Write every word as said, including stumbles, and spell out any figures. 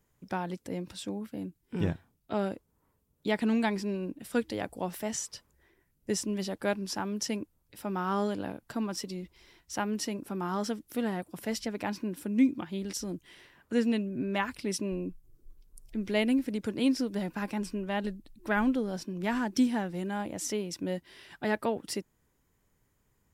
bare ligge derhjemme på sofaen. Mm. Yeah. Og jeg kan nogle gange sådan frygte, at jeg går fast, hvis, sådan, hvis jeg gør den samme ting for meget, eller kommer til de samme ting for meget, så føler jeg, at jeg går fast. Jeg vil gerne sådan forny mig hele tiden. Og det er sådan en mærkelig sådan, en blanding, fordi på den ene side vil jeg bare gerne sådan være lidt grounded, og sådan, jeg har de her venner, jeg ses med, og jeg går til